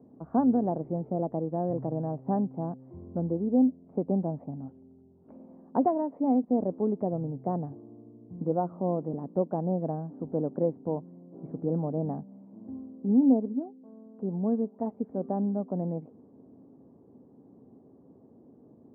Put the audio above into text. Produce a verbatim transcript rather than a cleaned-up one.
trabajando en la Residencia de la Caridad del Cardenal Sancha, donde viven setenta ancianos. Altagracia es de República Dominicana. Debajo de la toca negra, su pelo crespo y su piel morena, y un nervio que mueve casi flotando con energía.